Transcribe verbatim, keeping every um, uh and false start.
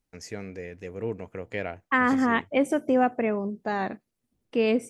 canción de, de Bruno, creo que era. No sé Ajá, si... eso te iba a preguntar, que